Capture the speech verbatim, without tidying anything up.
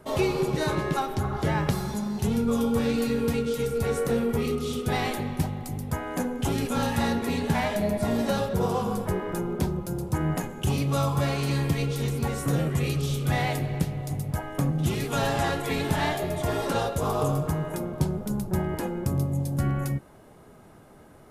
Kingdom of Jah. Give away your riches, Mister Rich Man. Give a helping hand to the poor. Give away your riches, Mister Rich Man. Give a helping hand to the poor.